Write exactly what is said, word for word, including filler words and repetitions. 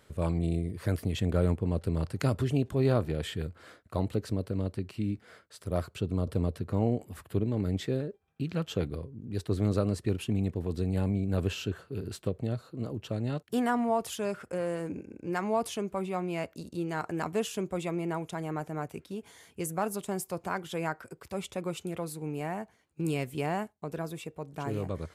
wami chętnie sięgają po matematykę, a później pojawia się kompleks matematyki, strach przed matematyką, w którym momencie i dlaczego? Jest to związane z pierwszymi niepowodzeniami na wyższych stopniach nauczania? I na młodszych, na młodszym poziomie i, i na, na wyższym poziomie nauczania matematyki jest bardzo często tak, że jak ktoś czegoś nie rozumie, nie wie, od razu się poddaje.